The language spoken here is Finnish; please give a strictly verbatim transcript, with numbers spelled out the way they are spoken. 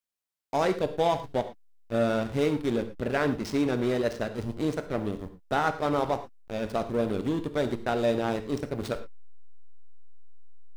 aika vahva äh, henkilöbrändi siinä mielessä, että esimerkiksi Instagram on pääkanava, äh, sä oot ruvennut YouTubeenkin tälleen näin, että Instagramissa